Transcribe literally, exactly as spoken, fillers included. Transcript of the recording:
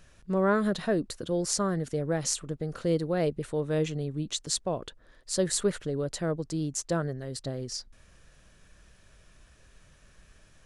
Morin had hoped that all sign of the arrest would have been cleared away before Virginie reached the spot, so swiftly were terrible deeds done in those days.